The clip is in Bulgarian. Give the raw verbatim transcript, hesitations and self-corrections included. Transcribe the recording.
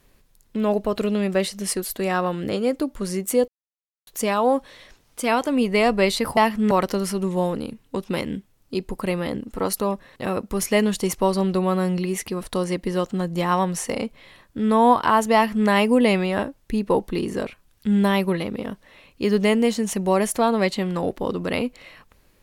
Много по-трудно ми беше да си отстоявам мнението, позицията. Цяло, цялата ми идея беше на хората да са доволни от мен и покрай мен. Просто последно ще използвам дума на английски в този епизод, надявам се, но аз бях най-големия people pleaser. Най-големия. И до ден днешен се боря с това, но вече е много по-добре.